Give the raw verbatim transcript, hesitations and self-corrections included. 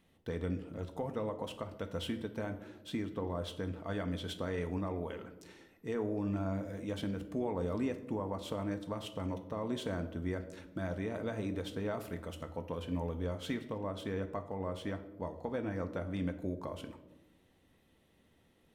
teidän kohdalla, koska tätä syytetään siirtolaisten ajamisesta E U:n alueelle. E U:n jäsenet Puola ja Liettua ovat saaneet vastaanottaa lisääntyviä määriä Lähi-idästä ja Afrikasta kotoisin olevia siirtolaisia ja pakolaisia Valko-Venäjältä viime kuukausina.